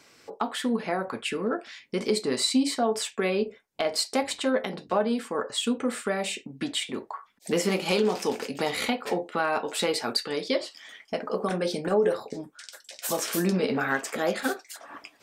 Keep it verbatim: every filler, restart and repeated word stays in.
Aksu Hair Couture. Dit is de Sea Salt Spray. Adds texture and body for a super fresh beach look. Dit vind ik helemaal top. Ik ben gek op, uh, op zeezoutspreetjes. Heb ik ook wel een beetje nodig om wat volume in mijn haar te krijgen.